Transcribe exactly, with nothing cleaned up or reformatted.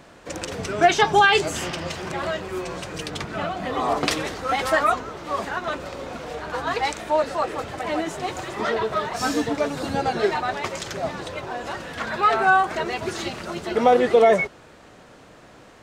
Pressure points. Excellent. Back, forward, forward, forward. Come on. Come on, girl. Come on,